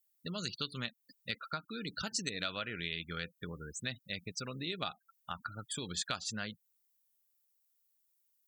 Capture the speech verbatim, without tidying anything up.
でまず一つ目、え価格より価値で選ばれる営業へってことですね。え結論で言えば、あ価格勝負しかしない。